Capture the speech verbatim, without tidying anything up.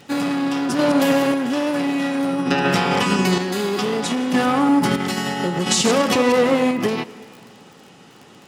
deliver you. Little did you know that your baby